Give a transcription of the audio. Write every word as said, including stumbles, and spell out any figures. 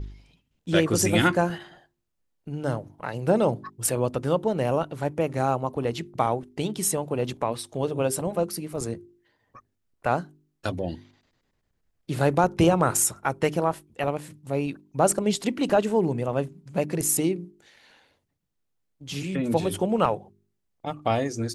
E Vai aí você vai cozinhar? ficar. Não, ainda não. Você vai botar dentro da panela, vai pegar uma colher de pau. Tem que ser uma colher de pau. Com outra colher você não vai conseguir fazer, tá? Tá bom. E vai bater a massa. Até que ela, ela vai, vai basicamente triplicar de volume. Ela vai, vai crescer de forma Entendi. descomunal. Rapaz, né?